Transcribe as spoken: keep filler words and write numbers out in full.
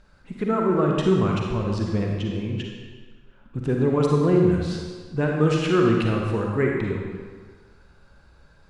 He could not rely too much upon his advantage in age, but then there was the lameness. That must surely count for a great deal.